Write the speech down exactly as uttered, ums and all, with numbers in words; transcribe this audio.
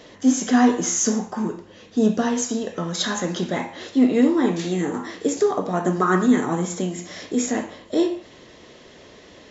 This guy is so good. He buys me a Charles and Keith bag. You you know what I mean or not? It's not about the money and all these things. It's like, eh,